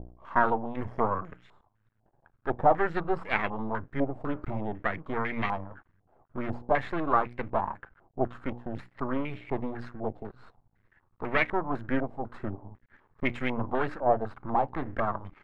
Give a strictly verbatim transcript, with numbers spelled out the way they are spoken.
Halloween Horrors. The covers of this album were beautifully painted by Gary Meyer. We especially liked the back, which features three hideous witches. The record was beautiful too, featuring the voice artist Michael Bell